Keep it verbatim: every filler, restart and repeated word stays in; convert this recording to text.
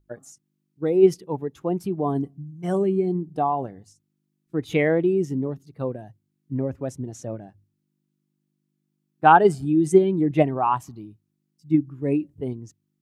raised over twenty-one million dollars for charities in North Dakota and Northwest Minnesota. God is using your generosity to do great things